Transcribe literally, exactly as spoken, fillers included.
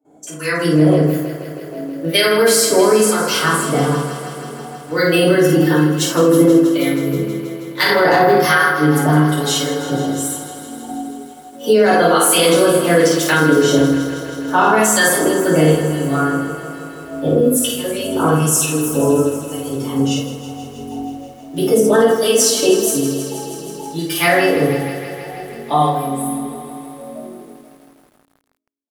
Where we live, there where stories are passed down, where neighbors become chosen family, and where every path leads back to a shared purpose. Here at the Los Angeles Heritage Foundation, progress doesn't mean forgetting what we learned. It means carrying our history forward with intention. Because when a place shapes you, you carry it with you, always.